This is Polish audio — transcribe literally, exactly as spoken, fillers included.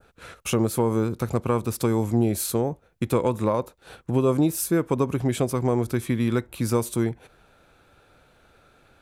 przemysłowy tak naprawdę stoją w miejscu i to od lat. W budownictwie po dobrych miesiącach mamy w tej chwili lekki zastój.